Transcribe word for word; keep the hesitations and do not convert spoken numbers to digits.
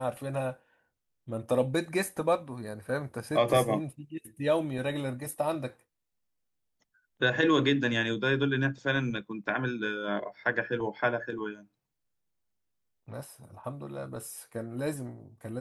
عارفينها. ما انت ربيت جيست برضه يعني، فاهم؟ انت اه ست طبعا. سنين في جيست يومي، ريجولار جيست عندك. ده حلوة جدا يعني، وده يدل ان انت فعلا كنت عامل آه، حاجة حلوة وحالة حلوة يعني. بس الحمد لله، بس كان لازم كان